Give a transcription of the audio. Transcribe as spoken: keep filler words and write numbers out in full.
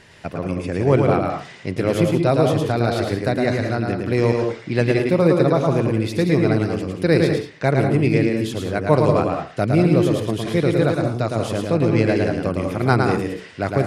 la provincia de Huelva. Entre los imputados está la secretaria general de Empleo y la directora de Trabajo del Ministerio en el año dos mil tres, Carmen de Miguel y Soledad Córdoba. También los exconsejeros de la Junta, José Antonio Viera y Antonio Fernández. La jueza